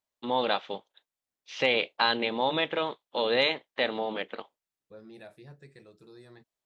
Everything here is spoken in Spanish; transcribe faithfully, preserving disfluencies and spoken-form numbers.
Sismógrafo. C, anemómetro o D, termómetro. Pues mira, fíjate que el otro día me